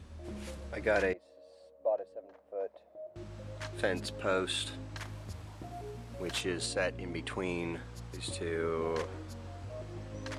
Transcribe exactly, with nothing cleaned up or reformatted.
I got a bought a seven foot fence post, which is set in between these two